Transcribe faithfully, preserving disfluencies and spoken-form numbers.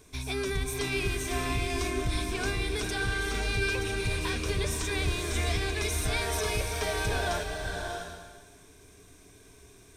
And that's the reason you're in the dark. I've been a stranger ever since we fell.